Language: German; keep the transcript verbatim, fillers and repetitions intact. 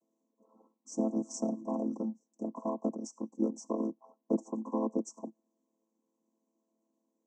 Sheriff Sam Walden, der Corbett eskortieren soll, wird von Corbetts